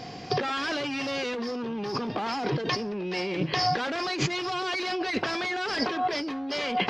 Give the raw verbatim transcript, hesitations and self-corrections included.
காலையிலே உன் முகம் பார்த்த பின்னே கடமை செய்வாய் எங்கள் தமிழ்நாட்டு பெண்ணே.